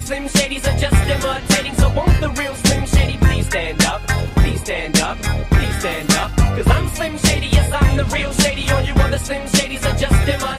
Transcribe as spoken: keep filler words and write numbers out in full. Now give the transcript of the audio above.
Slim Shadys are just imitating, so won't the real Slim Shady please stand up? Please stand up, please stand up. Cause I'm Slim Shady, yes I'm the real Shady. All you other Slim Shadys are just imitating.